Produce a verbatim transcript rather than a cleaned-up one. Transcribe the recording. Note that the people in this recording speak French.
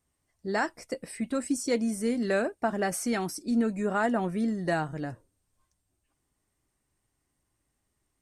L'acte fut officialisé le par la séance inaugurale en ville d'Arles.